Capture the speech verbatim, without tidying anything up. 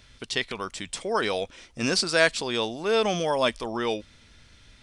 particular tutorial, and this is actually a little more like the real